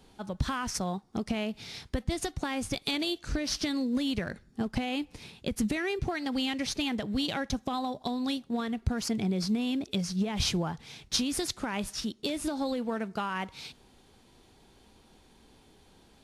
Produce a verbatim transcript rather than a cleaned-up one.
of apostle, okay? But this applies to any Christian leader, okay? It's very important that we understand that we are to follow only one person, and his name is Yeshua. Jesus Christ, he is the Holy Word of God.